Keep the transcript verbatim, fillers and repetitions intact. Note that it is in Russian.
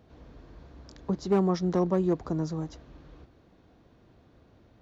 у тебя можно долбоебка назвать